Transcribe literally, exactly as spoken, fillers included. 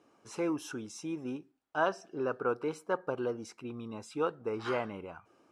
El seu suïcidi és la protesta per la discriminació de gènere.